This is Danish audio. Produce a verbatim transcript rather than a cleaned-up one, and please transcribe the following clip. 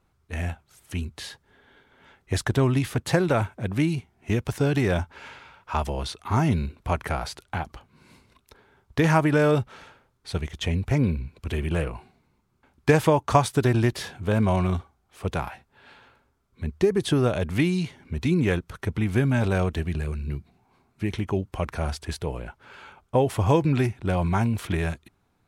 Ja, fint. Jeg skal dog lige fortælle dig, at vi her på thirty har vores egen podcast-app. Det har vi lavet, så vi kan tjene penge på det, vi laver. Derfor koster det lidt hver måned for dig. Men det betyder, at vi med din hjælp kan blive ved med at lave det, vi laver nu. Virkelig god podcast-historier. Og forhåbentlig laver mange flere